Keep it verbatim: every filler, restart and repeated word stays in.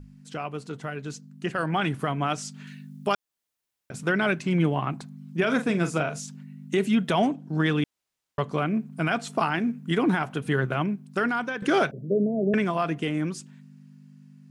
job is to try to just get our money from us. But they're not a team you want. The other thing is this. If you don't really Brooklyn, and that's fine. You don't have to fear them. They're not that good. They're not winning a lot of games.